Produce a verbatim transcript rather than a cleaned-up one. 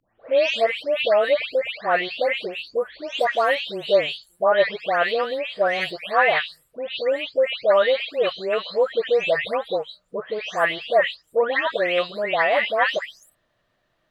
एक घर के टॉयलेट को खाली करके उसकी सफाई की गई और अधिकारियों ने स्वयं दिखाया कि ट्रेन के टॉयलेट के उपयोग हो चुके गड्ढों को उसे खाली कर पुनः प्रयोग में लाया जा सकता।